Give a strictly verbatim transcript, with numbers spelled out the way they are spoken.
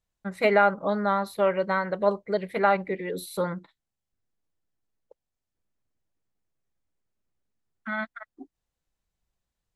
falan, ondan sonradan da balıkları falan görüyorsun. Hı.